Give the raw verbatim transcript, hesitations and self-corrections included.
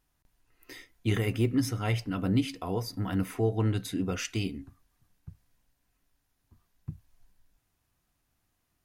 Ihre Ergebnisse reichten aber nicht aus, um eine Vorrunde zu überstehen.